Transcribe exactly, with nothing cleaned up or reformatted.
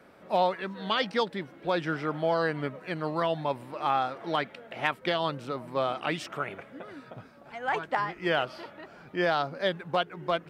Oh, my guilty pleasures are more in the in the realm of uh, like half gallons of uh, ice cream. I like but, that. Yes, yeah, and but but